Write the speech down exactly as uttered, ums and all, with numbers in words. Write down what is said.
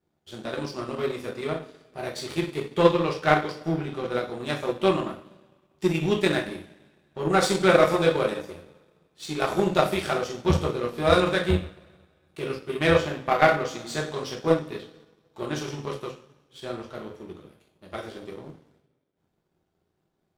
Presentaremos una nueva iniciativa para exigir que todos los cargos públicos de la comunidad autónoma tributen aquí, por una simple razón de coherencia. Si la Junta fija los impuestos de los ciudadanos de aquí, que los primeros en pagarlos sin ser consecuentes con esos impuestos sean los cargos públicos de aquí. Me parece sentido común.